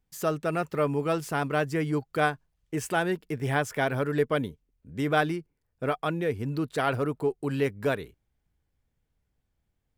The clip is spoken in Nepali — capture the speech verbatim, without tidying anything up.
सल्तनत र मुगल साम्राज्य युगका इस्लामिक इतिहासकारहरूले पनि दिवाली र अन्य हिन्दू चाडहरूको उल्लेख गरे।